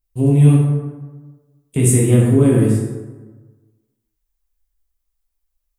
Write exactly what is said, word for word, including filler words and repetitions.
junio, que sería el jueves.